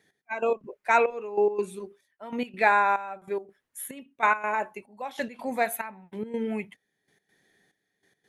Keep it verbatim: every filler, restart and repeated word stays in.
Caro- caloroso, amigável, simpático, gosta de conversar muito.